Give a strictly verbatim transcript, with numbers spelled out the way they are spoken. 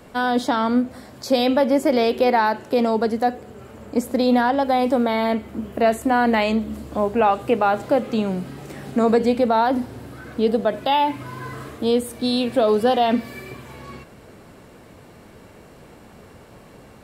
शाम छः बजे से लेके रात के नौ बजे तक इस्त्री ना लगाएं तो मैं प्रेस ना नाइन ओ क्लॉक के बाद करती हूँ, नौ बजे के बाद। ये दुपट्टा है, ये इसकी ट्राउज़र है।